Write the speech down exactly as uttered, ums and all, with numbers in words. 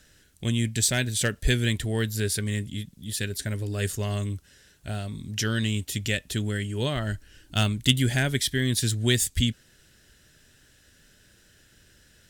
when you decided to start pivoting towards this, I mean, you, you said it's kind of a lifelong um, journey to get to where you are. Um, did you have experiences with people